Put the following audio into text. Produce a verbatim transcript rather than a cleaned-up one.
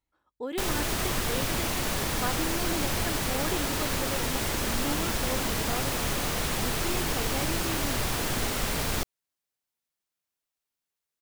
ഒരു മാസത്തിൽ ഏകദേശം പതിമൂന്ന് ലക്ഷം കോടി രൂപ വില വരുന്ന മുന്നൂറ് കോടി ഇടപാടുകൾ യു.പി.ഐ. കൈകാര്യം ചെയ്യുന്നുണ്ട്.